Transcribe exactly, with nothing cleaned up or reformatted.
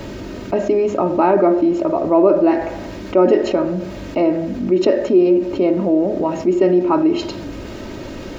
a series of biographies about Robert Black, Georgette Chen, and Richard Tay Tian Hoe was recently published.